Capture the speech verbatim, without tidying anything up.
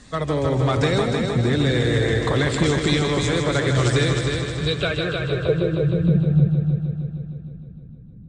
Ricardo Mateo, del eh, Colegio Pío doce, para que nos dé detalles.